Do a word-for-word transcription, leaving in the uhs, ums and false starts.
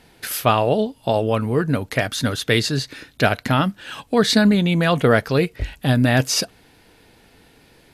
fowl, all one word, no caps, no spaces, dot com, or send me an email directly, and that's